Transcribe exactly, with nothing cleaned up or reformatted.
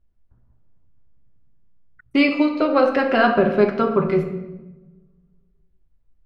Sí, justo Huesca queda perfecto porque